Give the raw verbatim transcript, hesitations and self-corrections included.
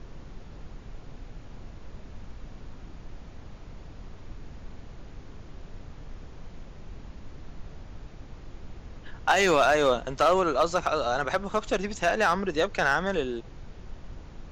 ايوه ايوه، انت اول قصدك، انا بحب اكتر دي بتهيألي عمرو دياب كان عامل ال...